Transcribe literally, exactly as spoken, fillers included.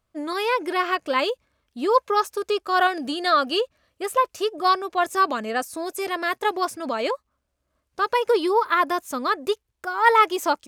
नयाँ ग्राहकलाई यो प्रस्तुतीकरण दिनअघि यसलाई ठिक गर्नुपर्छ भनेर सोचेर मात्र बस्नुभयो? तपाईँको यो आदतसँग दिक्क लागिसक्यो।